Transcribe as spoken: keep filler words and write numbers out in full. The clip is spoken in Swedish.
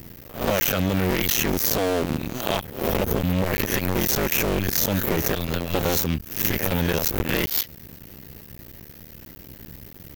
jag kände med reshoots som ja, hålla på med marketing och research och lite sånt skit gällande vad det som fick från deras publik.